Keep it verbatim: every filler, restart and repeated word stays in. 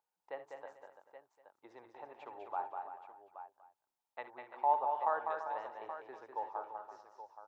dense them, is impenetrable by them. And we call the hardness then a physical hardness.